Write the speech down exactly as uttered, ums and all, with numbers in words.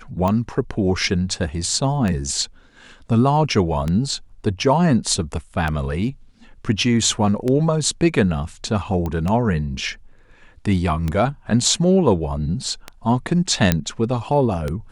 one proportion to his size. The larger ones, the giants of the family, produce one almost big enough to hold an orange. The younger and smaller ones are content with a hollow